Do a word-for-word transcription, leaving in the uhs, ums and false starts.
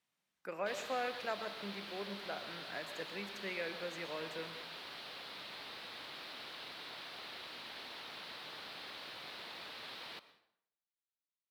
Geräuschvoll klapperten die Bodenplatten, als der Briefträger über sie rollte.